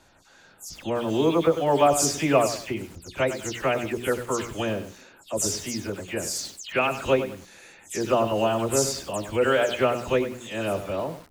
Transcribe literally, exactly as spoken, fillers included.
learn a little bit more about the Seahawks team. The Titans are trying to get their first win of the season against. John Clayton is on the line with us on Twitter at John Clayton N F L.